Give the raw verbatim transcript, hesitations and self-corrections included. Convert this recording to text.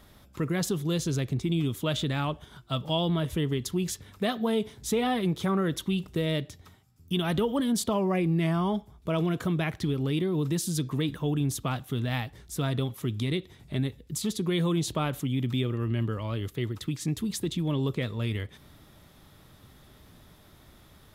progressive list as I continue to flesh it out of all my favorite tweaks. That way, say I encounter a tweak that, you know, I don't want to install right now, but I want to come back to it later. Well, this is a great holding spot for that, so I don't forget it. And it, it's just a great holding spot for you to be able to remember all your favorite tweaks and tweaks that you want to look at later.